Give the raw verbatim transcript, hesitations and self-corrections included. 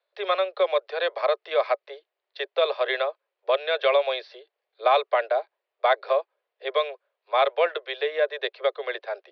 ହାତୀମାନଙ୍କ ମଧ୍ୟରେ ଭାରତୀୟ ହାତୀ, ଚିତଲ ହରିଣ, ବନ୍ୟ ଜଳମଇଁଷି, ଲାଲ ପାଣ୍ଡା, ବାଘ ଏବଂ ମାର୍ବଲ୍ଡ ବିଲେଇ ଆଦି ଦେଖିବାକୁ ମିଳିଥାନ୍ତି।